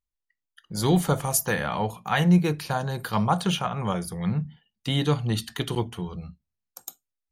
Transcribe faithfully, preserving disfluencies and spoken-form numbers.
So verfasste er auch einige kleine grammatische Anweisungen, die jedoch nicht gedruckt wurden.